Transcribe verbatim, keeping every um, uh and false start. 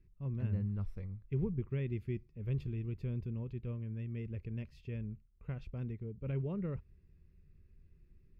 Oh man. And then nothing. It would be great if it eventually returned to Naughty Dog and they made like a next gen Crash Bandicoot. But I wonder